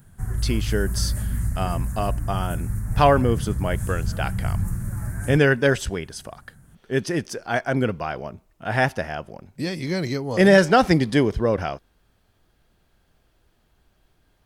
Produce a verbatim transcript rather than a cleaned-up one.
t-shirts um, up on power moves with mike burns dot com, and they're they're sweet as fuck. It's it's I, I'm gonna buy one. I have to have one. Yeah, you gotta get one. And it has nothing to do with Roadhouse.